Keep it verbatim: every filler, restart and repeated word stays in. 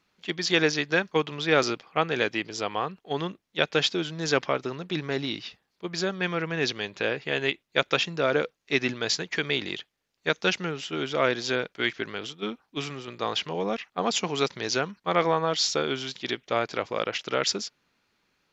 Ki biz gələcəkdə kodumuzu yazıb run elədiyimiz zaman onun yaddaşda özünü necə apardığını bilməliyik. Bu bizə memory managementə, yəni yaddaşın idarə edilməsinə kömək eləyir. Yaddaş mövzusu özü ayrıca böyük bir mövzudur. Uzun-uzun danışmaq olar, amma çox uzatmayacağım. Maraqlanarsınızsa özünüz girib daha ətraflı araşdırarsınız.